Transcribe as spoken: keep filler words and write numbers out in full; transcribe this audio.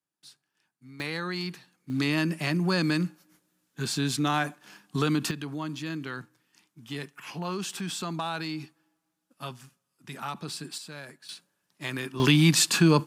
married men and women, this is not limited to one gender, get close to somebody of the opposite sex, and it leads to a